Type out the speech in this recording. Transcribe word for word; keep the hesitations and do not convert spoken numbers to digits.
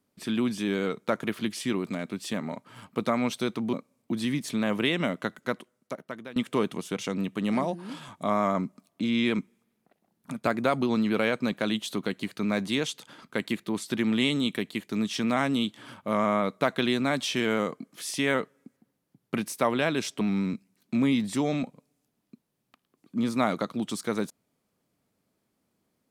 эти люди так рефлексируют на эту тему, потому что это было удивительное время, как, как тогда никто этого совершенно не понимал, mm-hmm. и тогда было невероятное количество каких-то надежд, каких-то устремлений, каких-то начинаний. Так или иначе, все представляли, что мы идем, не знаю, как лучше сказать,